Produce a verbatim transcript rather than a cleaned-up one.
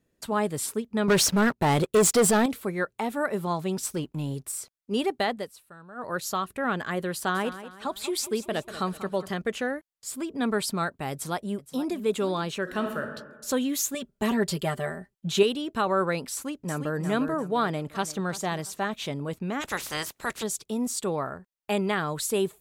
That's why the Sleep Number Smart Bed is designed for your ever-evolving sleep needs. Need a bed that's firmer or softer on either side? Helps you sleep at a comfortable temperature? Sleep Number Smart Beds let you individualize your comfort, so you sleep better together. J D Power ranks Sleep Number number one in customer satisfaction with mattresses purchased in-store. And now save